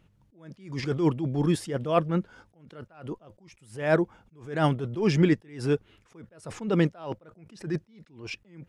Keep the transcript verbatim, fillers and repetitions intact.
O antigo jogador do Borussia Dortmund, contratado a custo zero no verão de dois mil e treze, foi peça fundamental para a conquista de títulos em